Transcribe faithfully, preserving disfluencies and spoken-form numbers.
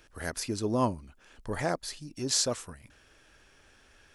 Perhaps he is alone. Perhaps he is suffering.